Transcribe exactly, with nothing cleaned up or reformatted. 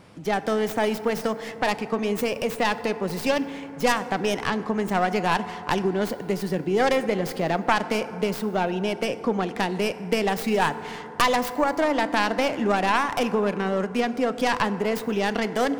Ya todo está dispuesto para que comience este acto de posesión. Ya también han comenzado a llegar algunos de sus servidores, de los que harán parte de su gabinete como alcalde de la ciudad. A las cuatro de la tarde lo hará el gobernador de Antioquia, Andrés Julián Rendón,